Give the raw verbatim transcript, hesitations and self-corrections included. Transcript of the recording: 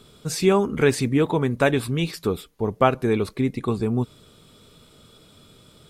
La canción recibió comentarios mixtos por parte de los críticos de música.